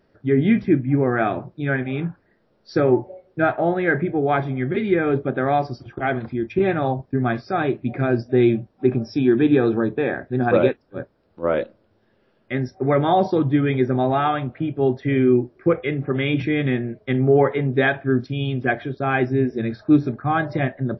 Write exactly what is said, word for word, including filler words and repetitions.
your YouTube U R L. You know what I mean? So not only are people watching your videos, but they're also subscribing to your channel through my site because they, they can see your videos right there. They know how right. to get to it. Right. And what I'm also doing is I'm allowing people to put information and, and more in-depth routines, exercises, and exclusive content in the